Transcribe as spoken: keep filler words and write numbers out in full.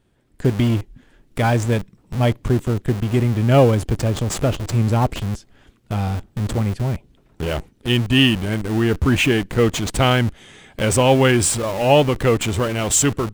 could be guys that Mike Priefer could be getting to know as potential special teams options uh, in twenty twenty. Yeah, indeed, and we appreciate Coach's time. As always, uh, all the coaches right now super